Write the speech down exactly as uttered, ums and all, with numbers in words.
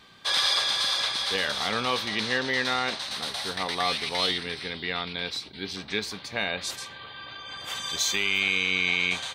There. I don't know if you can hear me or not. Not sure how loud the volume is going to be on this. This is just a test to see